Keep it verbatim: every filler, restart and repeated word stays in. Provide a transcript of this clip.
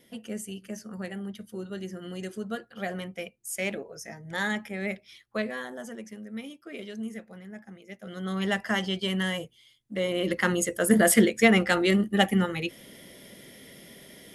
y que sí, que son- juegan mucho fútbol y son muy de fútbol, realmente cero, o sea, nada que ver. Juega la selección de México y ellos ni se ponen la camiseta, uno no ve la calle llena de, de camisetas de la selección, en cambio en Latinoamérica